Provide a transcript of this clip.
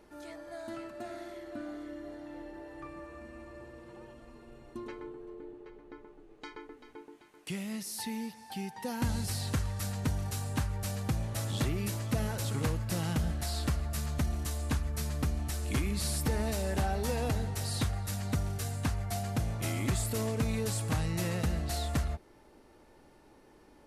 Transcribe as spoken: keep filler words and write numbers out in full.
Και εσύ κοιτάς, ζητάς, ρωτάς, κι ύστερα λες οι ιστορίες παλιές.